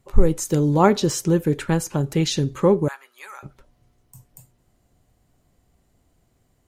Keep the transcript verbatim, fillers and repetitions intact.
operates the largest liver transplantation program in Europe.